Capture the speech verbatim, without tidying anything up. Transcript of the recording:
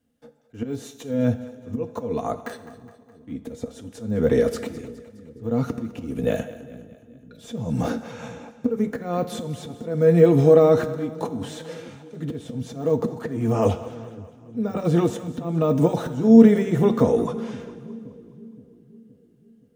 Že ste vlkolák, pýta sa sudca neveriacky. Vrah prikývne. Som. Prvýkrát som sa premenil v horách pri Kus, kde som sa rok ukrýval. Narazil som tam na dvoch zúrivých vlkov.